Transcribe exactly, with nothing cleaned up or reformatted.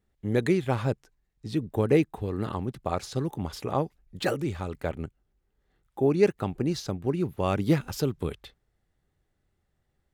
مےٚ گٔیۍ راحت ز گۄڈے کھولنہٕ آمٕتۍ پارسلُک مسلہٕ آو جلدی حل کرنہٕ۔ کورئیر کمپنی سمبول یہ واریاہ اصل پٲٹھۍ۔